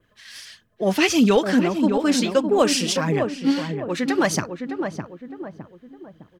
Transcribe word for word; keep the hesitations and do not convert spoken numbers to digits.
我发现有可能会不会是一个过失杀人？我是这么想，我是这么想，我是这么想，我是这么想。